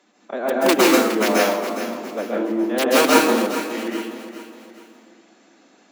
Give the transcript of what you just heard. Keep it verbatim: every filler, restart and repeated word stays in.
I, I think you are like you never